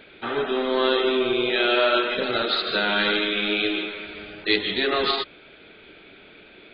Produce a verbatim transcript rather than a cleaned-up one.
نعبد وإياك نستعين اهدنا